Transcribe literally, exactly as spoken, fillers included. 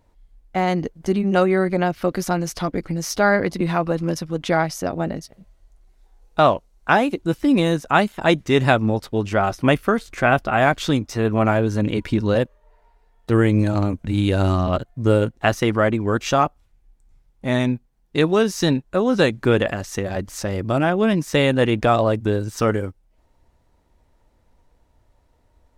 And did you know you were going to focus on this topic from the start, or did you have like multiple drafts that went into it? Oh, I, the thing is, I, I did have multiple drafts. My first draft, I actually did when I was in A P Lit during uh, the, uh, the essay writing workshop. And it wasn't, it was a good essay, I'd say, but I wouldn't say that it got like the sort of